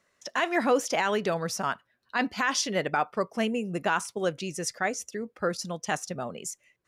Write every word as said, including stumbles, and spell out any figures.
I'm your host, Ali Domerson. I'm passionate about proclaiming the gospel of Jesus Christ through personal testimonies.